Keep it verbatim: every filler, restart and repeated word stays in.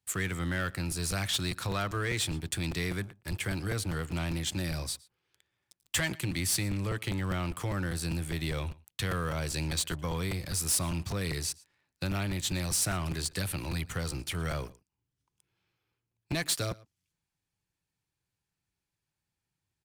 Afraid of Americans is actually a collaboration between David and Trent Reznor of Nine Inch Nails. Trent can be seen lurking around corners in the video, terrorizing Mister Bowie as the song plays. The Nine Inch Nails sound is definitely present throughout. Next up,